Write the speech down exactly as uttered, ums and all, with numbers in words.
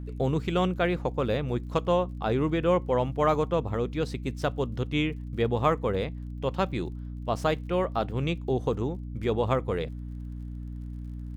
অনুশীলনকাৰীসকলে মুখ্যতঃ আয়ুৰ্বেদৰ পৰম্পৰাগত ভাৰতীয় চিকিৎসা পদ্ধতিৰ ব্যৱহাৰ কৰে, তথাপিও পাশ্চাত্যৰ আধুনিক ঔষধো ব্যৱহাৰ কৰে।